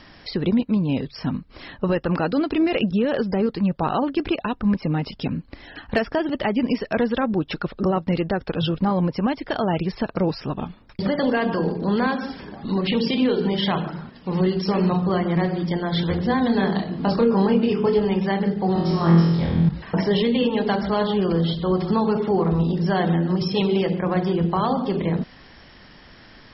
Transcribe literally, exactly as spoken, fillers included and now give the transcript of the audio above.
все время меняются. В этом году, например, ГИА сдают не по алгебре, а по математике. Рассказывает один из разработчиков, главный редактор журнала «Математика» Лариса Рослова. В этом году у нас, в общем, серьезный шаг в эволюционном плане развития нашего экзамена, поскольку мы переходим на экзамен по математике. К сожалению, так сложилось, что вот в новой форме экзамен мы семь лет проводили по алгебре.